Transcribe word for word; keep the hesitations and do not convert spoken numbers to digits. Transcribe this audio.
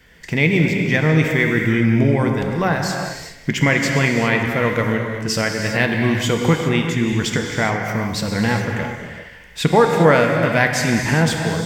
Canadians generally favor doing more than less, which might explain why the federal government decided it had to move so quickly to restrict travel from Southern Africa. Support for a, a vaccine passport